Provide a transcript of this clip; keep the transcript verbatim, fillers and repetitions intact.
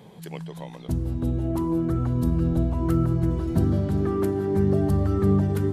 è molto comodo.